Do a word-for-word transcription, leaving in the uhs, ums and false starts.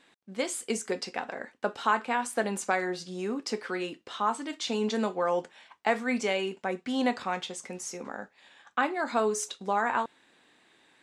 This is Good Together, the podcast that inspires you to create positive change in the world every day by being a conscious consumer. I'm your host, Laura Al-